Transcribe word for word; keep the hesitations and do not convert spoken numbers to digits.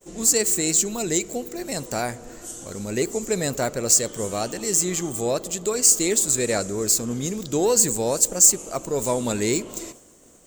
os efeitos de uma lei complementar. Agora, uma lei complementar, para ela ser aprovada, ela exige o voto de dois terços dos vereadores, são no mínimo doze votos para se aprovar uma lei